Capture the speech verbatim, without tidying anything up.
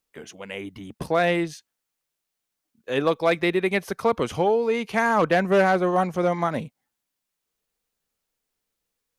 Because when A D plays, they look like they did against the Clippers. Holy cow, Denver has a run for their money.